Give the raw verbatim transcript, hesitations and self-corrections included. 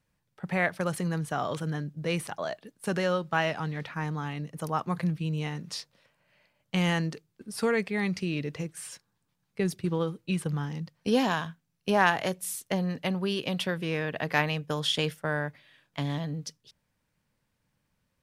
prepare it for listing themselves, and then they sell it. So they'll buy it on your timeline. It's a lot more convenient and sort of guaranteed. It takes gives people ease of mind. Yeah. Yeah. It's and and we interviewed a guy named Bill Schaefer, and